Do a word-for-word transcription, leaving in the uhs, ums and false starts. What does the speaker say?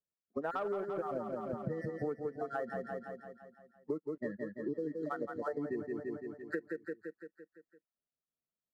When I was uh, paying for the night, looking, really trying to find it.